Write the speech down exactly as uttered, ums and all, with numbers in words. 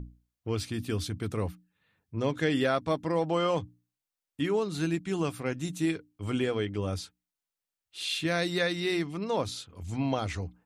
— восхитился Петров. «Ну-ка я попробую». И он залепил Афродите в левый глаз. «Ща я ей в нос вмажу»,